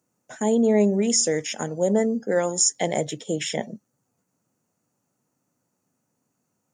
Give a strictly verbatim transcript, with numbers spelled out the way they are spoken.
pioneering research on women, girls, and education.